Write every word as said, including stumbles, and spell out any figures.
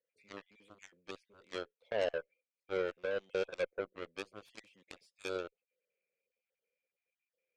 if you're using your business, your car for normal and appropriate business use, you can still